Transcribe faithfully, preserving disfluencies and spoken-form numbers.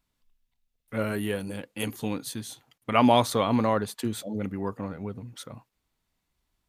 Uh, yeah, and the influences, but I'm also I'm an artist too, so I'm gonna be working on it with him, so